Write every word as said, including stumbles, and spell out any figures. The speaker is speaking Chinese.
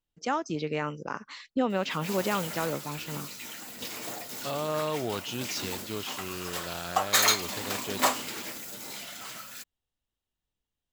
交集这个样子吧。你有没有尝试过这样的交友方式呢？呃，我之前就是来我现在这